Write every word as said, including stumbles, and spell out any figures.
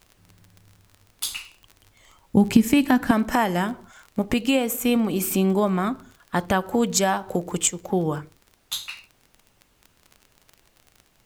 Ukifika Kampala, mupigie simu Isingoma, atakuja kukuchukua.